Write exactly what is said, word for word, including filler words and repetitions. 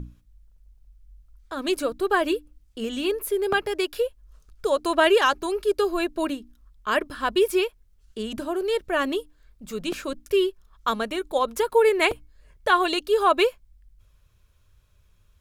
আমি যতবারই "এলিয়েন" সিনেমাটা দেখি ততবারই আতঙ্কিত হয়ে পড়ি আর ভাবি যে এই ধরনের প্রাণী যদি সত্যিই আমাদের কব্জা করে নেয় তাহলে কী হবে।